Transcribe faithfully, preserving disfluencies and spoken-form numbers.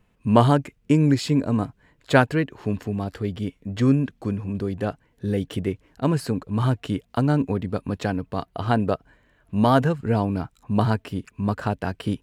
ꯃꯍꯥꯛ ꯏꯪ ꯂꯤꯁꯤꯡ ꯑꯃ ꯆꯥꯇ꯭ꯔꯦꯠ ꯍꯨꯝꯐꯨ ꯃꯥꯊꯣꯏꯒꯤ ꯖꯨꯟ ꯀꯨꯟꯍꯨꯝꯗꯣꯏꯗ ꯂꯩꯈꯤꯗꯦ ꯑꯃꯁꯨꯡ ꯃꯍꯥꯛꯀꯤ ꯑꯉꯥꯡ ꯑꯣꯏꯔꯤꯕ ꯃꯆꯥꯅꯨꯄꯥ ꯑꯍꯥꯟꯕ ꯃꯥꯙꯕ ꯔꯥꯎꯅ ꯃꯍꯥꯛꯀꯤ ꯃꯈꯥ ꯇꯥꯈꯤ꯫